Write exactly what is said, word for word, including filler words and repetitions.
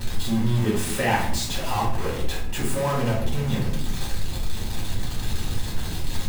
We needed facts to operate, to form an opinion.